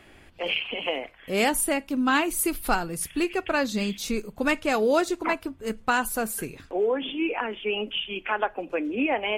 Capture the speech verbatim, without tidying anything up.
Essa é a que mais se fala. Explica pra gente como é que é hoje, como é que passa a ser. Hoje a gente, cada companhia, né,